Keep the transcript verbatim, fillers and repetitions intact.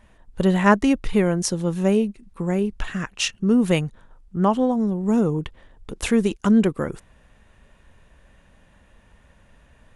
but it had the appearance of a vague grey patch moving, not along the road, but through the undergrowth.